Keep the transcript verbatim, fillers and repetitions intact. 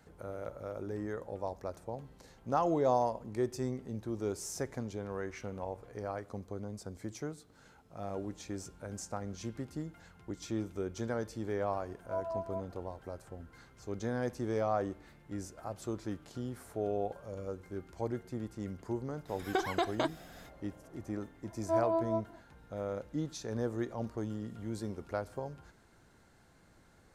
uh, layer of our platform. Now we are getting into the second generation of A I components and features, uh, which is Einstein G P T, which is the generative A I uh, component of our platform. So generative A I is absolutely key for uh, the productivity improvement of each employee. It, it, it is helping uh, each and every employee using the platform